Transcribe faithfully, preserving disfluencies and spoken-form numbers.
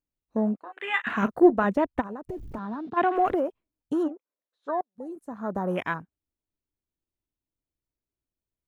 ᱦᱚᱝᱠᱚᱝ ᱨᱮᱭᱟᱜ ᱦᱟᱹᱠᱩ ᱵᱟᱡᱟᱨ ᱛᱟᱞᱟᱛᱮ ᱛᱟᱲᱟᱢ ᱯᱟᱨᱚᱢᱚᱜ ᱨᱮ ᱤᱧ ᱥᱚᱠ ᱵᱟᱹᱧ ᱥᱟᱦᱟᱣ ᱫᱟᱲᱮᱭᱟᱜᱼᱟ ᱾